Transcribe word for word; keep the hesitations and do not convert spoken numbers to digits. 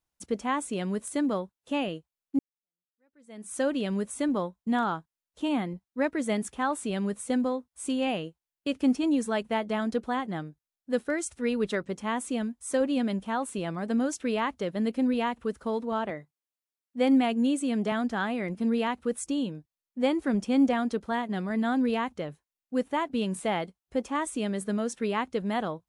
Potassium with symbol K. Represents sodium with symbol Na. Can represents calcium with symbol Ca. It continues like that down to platinum. The first three, which are potassium, sodium and calcium, are the most reactive and they can react with cold water. Then magnesium down to iron can react with steam. Then from tin down to platinum are non-reactive. With that being said, potassium is the most reactive metal,